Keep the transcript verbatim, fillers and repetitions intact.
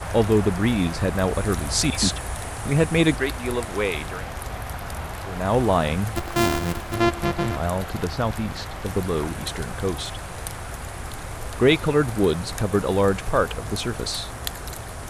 Although the breeze had now utterly ceased, we had made a great deal of way during it. We were now lying a mile to the southeast of the low eastern coast. Gray-colored woods covered a large part of the surface.